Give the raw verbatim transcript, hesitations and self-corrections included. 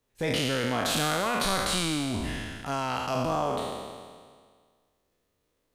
Thank you very much. Now, I want to talk to you uh, about